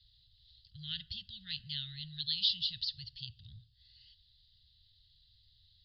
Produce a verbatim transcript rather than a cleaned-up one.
A lot of people right now are in relationships with people